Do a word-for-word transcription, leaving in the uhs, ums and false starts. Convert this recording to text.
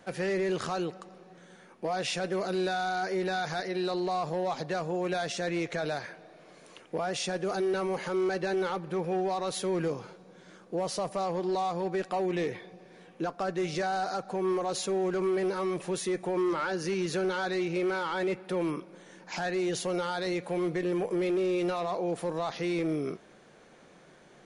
خير الخلق، وأشهد أن لا إله إلا الله وحده لا شريك له، وأشهد أن محمدًا عبده ورسوله، وصفه الله بقوله: لقد جاءكم رسول من أنفسكم عزيز عليه ما عنتم حريص عليكم بالمؤمنين رءوف رحيم.